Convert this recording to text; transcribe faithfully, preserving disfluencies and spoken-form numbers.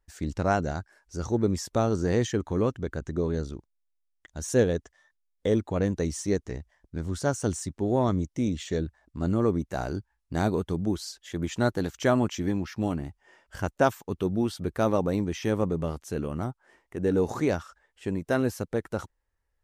פילטרדה זכו במספר זהה של קולות בקטגוריה זו. הסרט אל ארבעים ושבע מבוסס על סיפורו האמיתי של מנולו ויטל, נהג אוטובוס שבשנת אלף תשע מאות שבעים ושמונה חטף אוטובוס בקו ארבעים ושבע בברצלונה כדי להוכיח שניתן לספק תחבורה